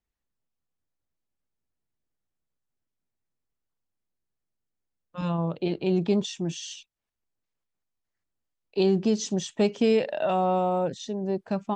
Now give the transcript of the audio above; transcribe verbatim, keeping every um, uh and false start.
Aa, il- ilginçmiş. İlginçmiş. Peki, aa, şimdi